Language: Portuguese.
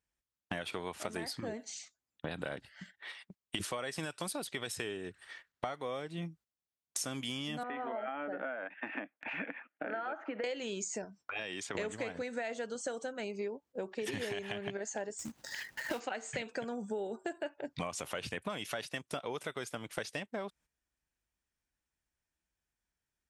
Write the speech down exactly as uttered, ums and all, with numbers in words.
É, acho que eu vou É fazer isso mesmo. marcante. Verdade. E fora isso, ainda tô ansioso, porque vai ser pagode, sambinha. Feijoada, Nossa, é. É, nossa, que delícia. É isso, é bom Eu fiquei demais. com inveja do seu também, viu? Eu queria ir no aniversário assim. Faz tempo que eu não vou. Nossa, faz tempo. Não, e faz tempo. ta- Outra coisa também que faz tempo é o